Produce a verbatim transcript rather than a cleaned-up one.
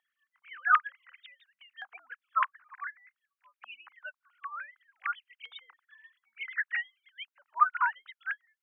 The irrelevant sisters would do nothing but sulk in the corner, while Beauty swept the floors and washed the dishes, and did her best to make the poor cottage pleasant.